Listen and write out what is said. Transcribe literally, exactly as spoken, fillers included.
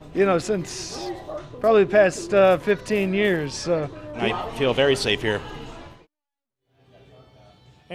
You know, since probably the past uh, fifteen years. So. I feel very safe here.